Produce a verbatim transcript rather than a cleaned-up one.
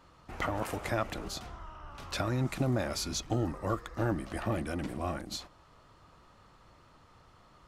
Powerful captains, Talion can amass his own Orc army behind enemy lines.